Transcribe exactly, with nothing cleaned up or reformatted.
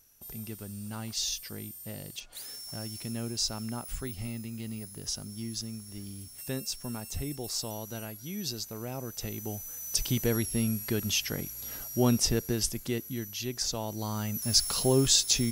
and give a nice straight edge. Uh, you can notice I'm not freehanding any of this. I'm using the fence for my table saw that I use as the router table to keep everything good and straight. One tip is to get your jigsaw line as close to